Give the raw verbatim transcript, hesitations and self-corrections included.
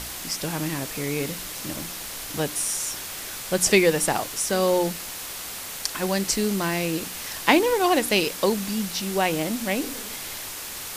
You still haven't had a period? No. Let's let's figure this out. So I went to my, I never know how to say it, O B G Y N, right?